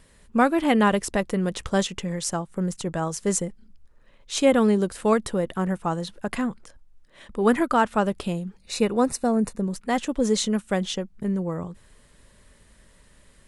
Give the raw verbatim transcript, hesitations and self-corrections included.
Margaret had not expected much pleasure to herself from Mister Bell's visit. She had only looked forward to it on her father's account. But when her godfather came, she at once fell into the most natural position of friendship in the world.